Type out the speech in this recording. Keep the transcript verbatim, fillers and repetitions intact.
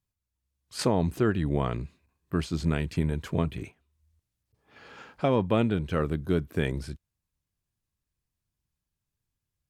Psalm thirty-one, verses nineteen and twenty. How abundant are the good things